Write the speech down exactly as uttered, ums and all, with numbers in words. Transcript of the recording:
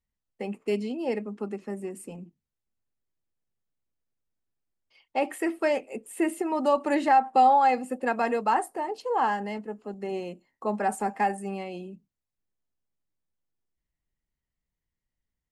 Tem que ter dinheiro para poder fazer assim. É que você foi, você se mudou para o Japão, aí você trabalhou bastante lá, né, para poder comprar sua casinha aí.